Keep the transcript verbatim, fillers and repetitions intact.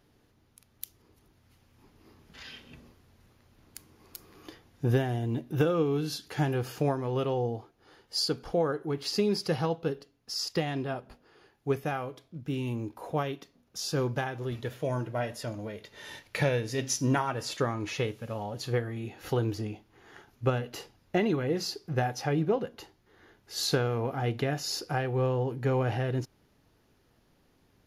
then those kind of form a little support, which seems to help it stand up without being quite so badly deformed by its own weight, because it's not a strong shape at all. It's very flimsy. But anyways, that's how you build it. So I guess I will go ahead and